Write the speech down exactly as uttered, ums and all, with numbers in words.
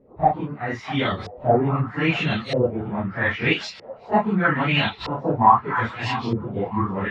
Stacking as here, carrying inflation and elevating interest rates, stacking your money in a passive market just isn't going to get you what